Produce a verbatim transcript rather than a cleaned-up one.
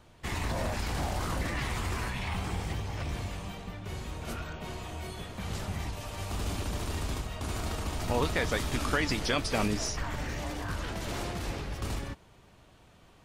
Oh, this guy's like do crazy jumps down these.